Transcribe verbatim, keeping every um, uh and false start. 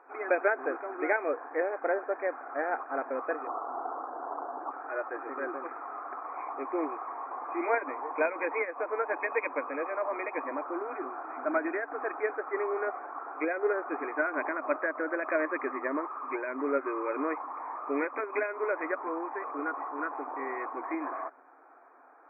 Pero Francis, digamos, esa para eso que es a la pelotercia. A la tercera. Entonces, si muerde, claro que sí, esta es una serpiente que pertenece a una familia que se llama Colurios. La mayoría de estas serpientes tienen unas glándulas especializadas acá en la parte de atrás de la cabeza que se llaman glándulas de Duvernoy. Con estas glándulas ella produce una, una eh, toxina.